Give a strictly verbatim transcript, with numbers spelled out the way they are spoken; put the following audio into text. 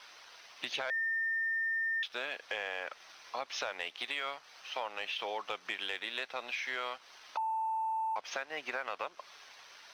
Hikaye işte e, hapishaneye giriyor. Sonra işte orada birileriyle tanışıyor. Hapishaneye giren adam